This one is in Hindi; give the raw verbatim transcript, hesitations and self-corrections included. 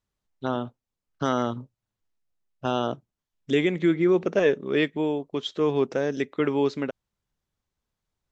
हाँ हाँ हाँ। लेकिन क्योंकि वो पता है, वो एक वो कुछ तो होता है लिक्विड, वो उसमें